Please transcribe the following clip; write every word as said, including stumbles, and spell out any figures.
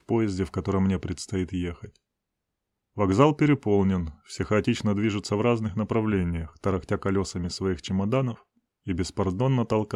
в поезде, в котором мне предстоит ехать. Вокзал переполнен, все хаотично движутся в разных направлениях, тарахтя колесами своих чемоданов и беспардонно толкая